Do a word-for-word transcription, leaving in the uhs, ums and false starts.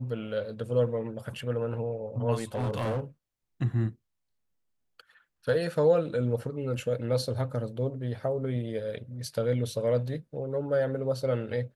الديفلوبر ما خدش باله منه وهو مظبوط، بيطور، اه. فاهم؟ مهم. فايه فهو المفروض ان شويه الناس الهاكرز دول بيحاولوا ي- يستغلوا الثغرات دي، وان هم يعملوا مثلا ايه